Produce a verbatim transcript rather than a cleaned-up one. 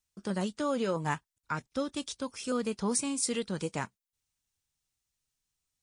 と大統領が圧倒的得票で当選すると出た。